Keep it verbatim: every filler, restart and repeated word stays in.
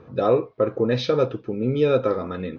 dalt per conèixer la toponímia de Tagamanent.